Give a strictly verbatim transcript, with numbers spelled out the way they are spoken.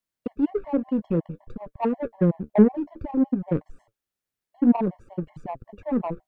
If you had me taken to a private room only to tell me this, you might have saved yourself the trouble.